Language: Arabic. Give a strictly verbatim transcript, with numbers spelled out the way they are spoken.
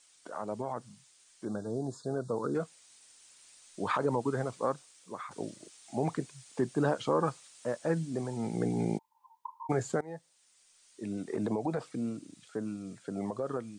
على بعد بملايين السنين الضوئيه، وحاجه موجوده هنا في الارض وممكن تديلها اشاره اقل من من من الثانيه اللي موجوده في في في المجره